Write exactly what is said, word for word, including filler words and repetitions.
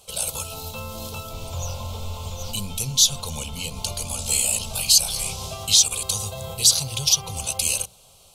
El árbol, intenso como el viento que moldea el paisaje, y sobre todo es generoso como la tierra.